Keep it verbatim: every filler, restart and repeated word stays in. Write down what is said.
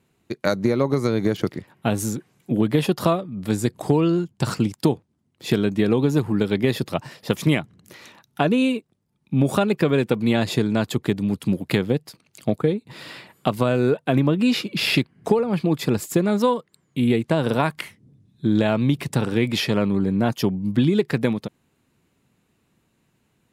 הדיאלוג הזה ריגש אותי. אז הוא ריגש אותך, וזה כל תכליתו של הדיאלוג הזה, הוא לרגש אותך. עכשיו שנייה, אני מוכן לקבל את הבנייה של נאצ'ו כדמות מורכבת, אוקיי? אבל אני מרגיש שכל המשמעות של הסצנה הזו, היא הייתה רק להעמיק את הרגש שלנו לנאצ'ו, בלי לקדם אותה.